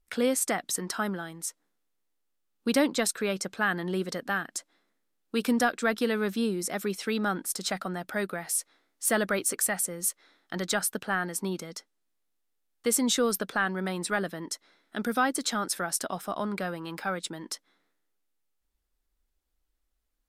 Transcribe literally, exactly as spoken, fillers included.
clear steps and timelines. We don't just create a plan and leave it at that. We conduct regular reviews every three months to check on their progress, celebrate successes, and adjust the plan as needed. This ensures the plan remains relevant and provides a chance for us to offer ongoing encouragement.